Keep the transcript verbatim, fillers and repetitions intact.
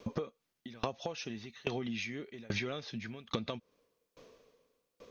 Il rapproche les écrits religieux et la violence du monde contemporain.